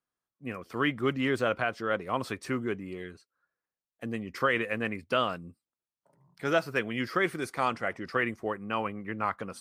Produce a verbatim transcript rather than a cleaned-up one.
you know, three good years out of Pacioretty, honestly, two good years, and then you trade it, and then he's done. Because that's the thing. When you trade for this contract, you're trading for it knowing you're not going to